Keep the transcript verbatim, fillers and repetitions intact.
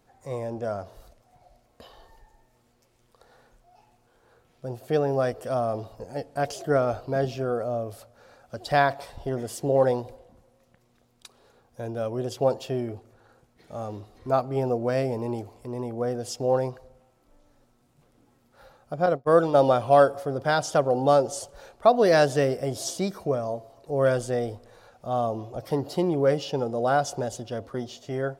And uh, been feeling like um, an extra measure of attack here this morning. And uh, we just want to um, not be in the way in any in any way this morning. I've had a burden on my heart for the past several months, probably as a, a sequel or as a um, a continuation of the last message I preached here.